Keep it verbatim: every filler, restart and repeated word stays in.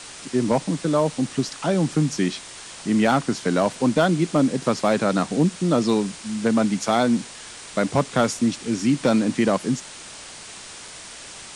im Wochenverlauf und plus dreiundfünfzig im Jahresverlauf. Und dann geht man etwas weiter nach unten. Also wenn man die Zahlen beim Podcast nicht sieht, dann entweder auf Instagram